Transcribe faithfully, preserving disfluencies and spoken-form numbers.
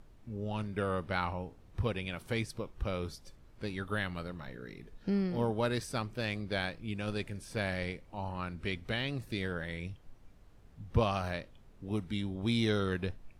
wonder about putting in a Facebook post that your grandmother might read? Mm. Or what is something that, you know, they can say on Big Bang Theory, but would be weird